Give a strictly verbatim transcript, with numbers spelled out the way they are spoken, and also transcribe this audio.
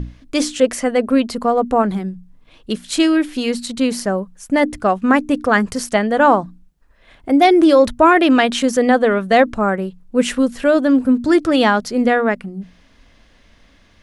Districts had agreed to call upon him. If Chu refused to do so, Snetkov might decline to stand at all. And then the old party might choose another of their party, which would throw them completely out in their reckoning.